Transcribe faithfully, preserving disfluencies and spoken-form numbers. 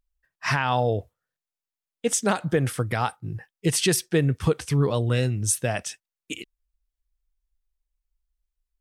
how it's not been forgotten. It's just been put through a lens that it,